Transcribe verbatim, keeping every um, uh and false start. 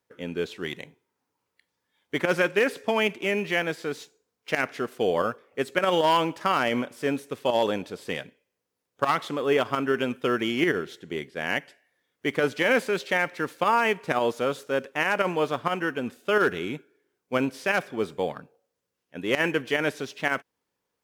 in this reading. Because at this point in Genesis chapter four, it's been a long time since the fall into sin. Approximately one hundred thirty years to be exact. Because Genesis chapter five tells us that Adam was one hundred thirty when Seth was born. And the end of Genesis chapter